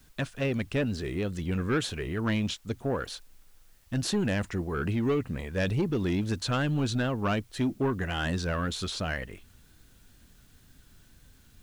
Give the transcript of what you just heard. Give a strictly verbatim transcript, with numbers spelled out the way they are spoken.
F A Mackenzie of the university arranged the course, and soon afterward he wrote me that he believed the time was now ripe to organize our society.